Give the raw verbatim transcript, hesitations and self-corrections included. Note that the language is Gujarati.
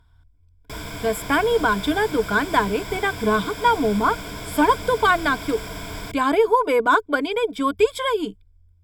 રસ્તાની બાજુના દુકાનદારે તેના ગ્રાહકના મોંમાં સળગતું પાન નાખ્યું ત્યારે હું બેબાક બનીને જોતી જ રહી.